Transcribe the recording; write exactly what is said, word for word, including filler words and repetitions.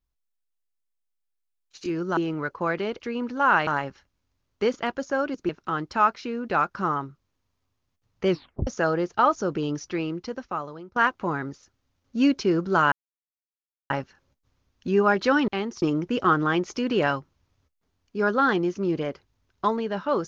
TalkShoe being recorded, streamed live. This episode is on talk shoe dot com. This episode is also being streamed to the following platforms: YouTube Live. You are joining and seeing the online studio. Your line is muted. Only the host